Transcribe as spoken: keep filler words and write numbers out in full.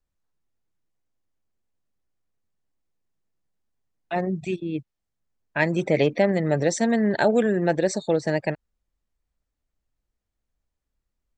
عندي عندي ثلاثة من المدرسة، من أول المدرسة خالص. أنا كان